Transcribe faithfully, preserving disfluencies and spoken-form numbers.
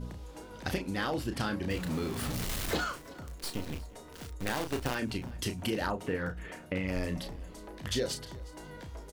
I think now's the time to make a move. Excuse me. Now's the time to, to get out there and just